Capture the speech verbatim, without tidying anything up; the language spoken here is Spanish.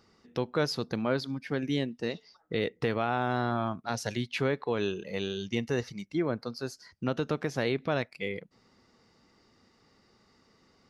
tocas o te mueves mucho el diente, eh, te va a salir chueco el, el diente definitivo. Entonces, no te toques ahí para que